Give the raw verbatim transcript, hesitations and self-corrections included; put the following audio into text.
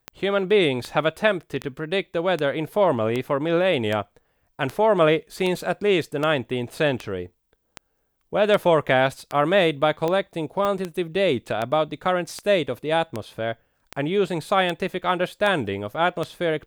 Human beings have attempted to predict the weather informally for millennia, and formally since at least the nineteenth century. Weather forecasts are made by collecting quantitative data about the current state of the atmosphere and using scientific understanding of atmospheric